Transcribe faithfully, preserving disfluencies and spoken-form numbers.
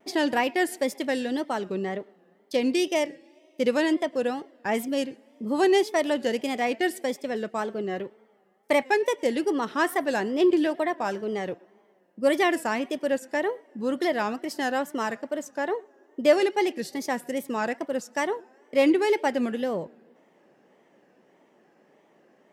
National writers ఫెస్టివల్లోనూ పాల్గొన్నారు. చండీగఢ్, తిరువనంతపురం, అజ్మీర్, భువనేశ్వర్లో జరిగిన writers ఫెస్టివల్లో పాల్గొన్నారు. ప్రపంచ తెలుగు మహాసభలు అన్నింటిలో కూడా పాల్గొన్నారు. గురజాడ సాహిత్య పురస్కారం, బురుగుల రామకృష్ణారావు స్మారక పురస్కారం, దేవులపల్లి కృష్ణశాస్త్రి స్మారక పురస్కారం రెండు వేల పదమూడులో